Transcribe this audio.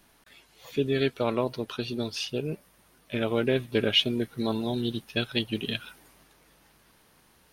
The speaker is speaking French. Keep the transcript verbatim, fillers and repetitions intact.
Fédérée par l'ordre présidentiel, elle relève de la chaîne de commandement militaire régulière.